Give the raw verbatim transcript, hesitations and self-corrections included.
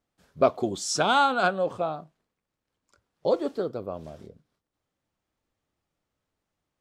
בקורסן הנוחה. עוד יותר דבר מעניין.